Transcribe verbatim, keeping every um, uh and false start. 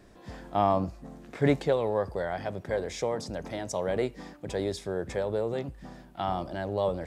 Um, pretty killer workwear. I have a pair of their shorts and their pants already, which I use for trail building, um, and I love them. They're